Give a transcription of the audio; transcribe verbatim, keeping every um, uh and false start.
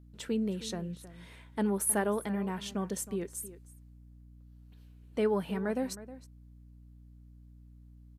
between nations and will settle international disputes. They will hammer their